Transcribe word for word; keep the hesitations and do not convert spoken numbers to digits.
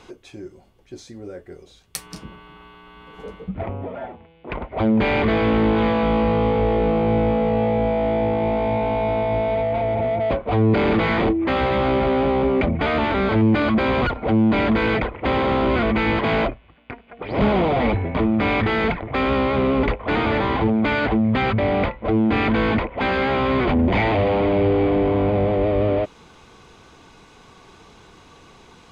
At two. Just see where that goes.